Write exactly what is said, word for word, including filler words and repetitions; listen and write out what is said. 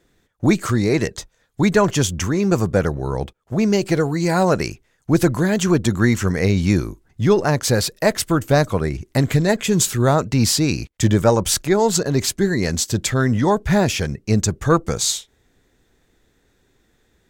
We create it. We don't just dream of a better world, we make it a reality. With a graduate degree from A U, you'll access expert faculty and connections throughout D C to develop skills and experience to turn your passion into purpose.